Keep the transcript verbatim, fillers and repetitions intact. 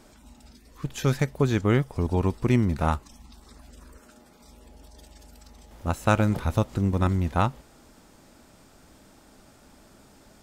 후추 세 꼬집을 골고루 뿌립니다. 맛살은 다섯 등분 합니다.